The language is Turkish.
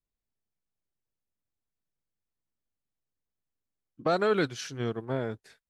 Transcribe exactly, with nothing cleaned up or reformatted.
Ben öyle düşünüyorum, evet.